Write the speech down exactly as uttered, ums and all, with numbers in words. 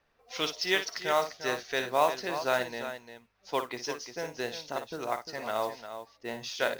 Frustriert knallt der Verwalter seinem Vorgesetzten den Stapel Akten auf den Schreibtisch.